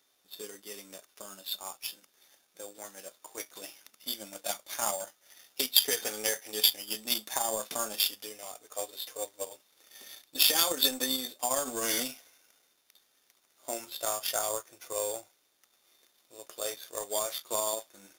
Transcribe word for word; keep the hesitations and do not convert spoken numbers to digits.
consider getting that furnace option. They'll warm it up quickly, even without power. Heat strip in an air conditioner, you need power. Furnace, you do not, because it's twelve volt. The showers in these are roomy. Home style shower control. A little place for a washcloth and